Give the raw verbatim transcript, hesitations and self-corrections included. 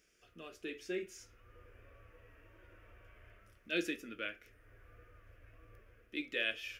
Nice deep seats. No seats in the back. Big dash.